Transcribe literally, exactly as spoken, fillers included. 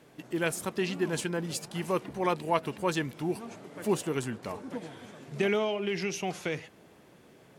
Et la stratégie des nationalistes qui votent pour la droite au troisième tour fausse le résultat. Dès lors, les jeux sont faits.